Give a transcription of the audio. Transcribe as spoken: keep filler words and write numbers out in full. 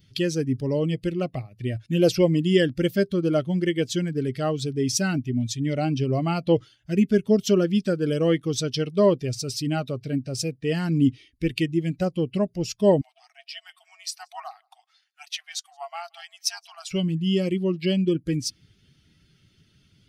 Chiesa di Polonia e per la Patria. Nella sua omelia il prefetto della Congregazione delle Cause dei Santi, Monsignor Angelo Amato, ha ripercorso la vita dell'eroico sacerdote assassinato a trentasette anni perché è diventato troppo scomodo al regime comunista polacco. L'arcivescovo Amato ha iniziato la sua omelia rivolgendo il pensiero